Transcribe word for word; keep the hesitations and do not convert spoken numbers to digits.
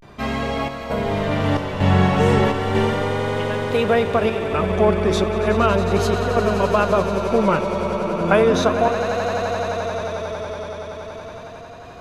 Pinagtibay pa rin ng Korte Suprema ang desisyon ng mababang hukuman ayon sa Korte